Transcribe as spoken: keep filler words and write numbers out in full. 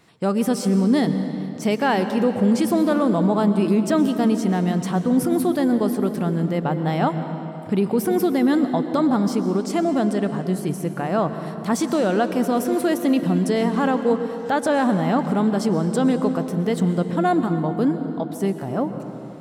여기서 질문은 제가 알기로 공시송달로 넘어간 뒤 일정 기간이 지나면 자동 승소되는 것으로 들었는데 맞나요? 그리고 승소되면 어떤 방식으로 채무 변제를 받을 수 있을까요? 다시 또 연락해서 승소했으니 변제하라고 따져야 하나요? 그럼 다시 원점일 것 같은데 좀 더 편한 방법은 없을까요?